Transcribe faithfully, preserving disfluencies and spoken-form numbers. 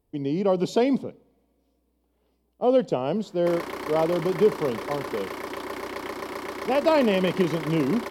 we need are the same thing. Other times, they're rather a bit different, aren't they? That dynamic isn't new.